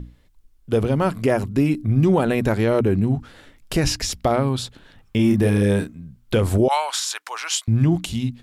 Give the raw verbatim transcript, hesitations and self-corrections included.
de vraiment regarder, nous, à l'intérieur de nous, qu'est-ce qui se passe et de, de voir si c'est pas juste nous qui